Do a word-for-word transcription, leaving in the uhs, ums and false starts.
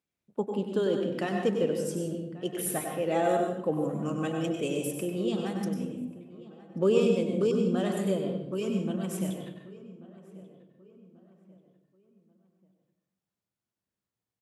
Un poquito de picante, pero sin exagerado como normalmente es. Qué bien, Anthony. Voy a, inten- voy a animar a hacer, voy a animarme a hacerla.